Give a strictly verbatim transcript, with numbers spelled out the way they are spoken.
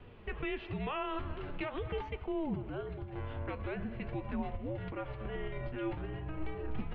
Depois do mar que arranca esse cordão, pra trás e ficou teu amor, pra frente eu vejo.